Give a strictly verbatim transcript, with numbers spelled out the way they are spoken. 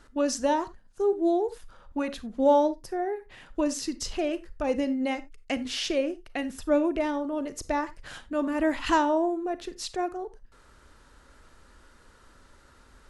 Was that the wolf which Walter was to take by the neck and shake and throw down on its back, no matter how much it struggled?